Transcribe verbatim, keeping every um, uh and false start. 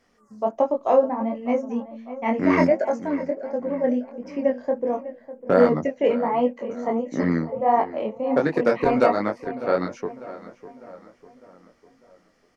بتفق قوي عن الناس دي. يعني في امم. حاجات اصلا بتبقى تجربة ليك، بتفيدك خبرة، فاهمك. بتفرق معاك، بتخليك شخص امم. كده فاهم في خليكي كل تعتمدي على حاجة. نفسك فعلا شوية.